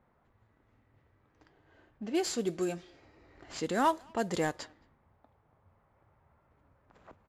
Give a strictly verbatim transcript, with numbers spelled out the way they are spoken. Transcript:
Две судьбы. Сериал подряд.